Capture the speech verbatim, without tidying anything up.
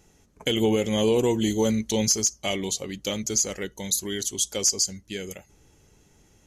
El gobernador obligó entonces a los habitantes a reconstruir sus casas en piedra.